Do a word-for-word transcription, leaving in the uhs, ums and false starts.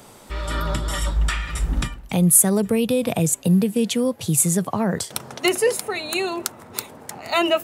and celebrated as individual pieces of art. This is for you and the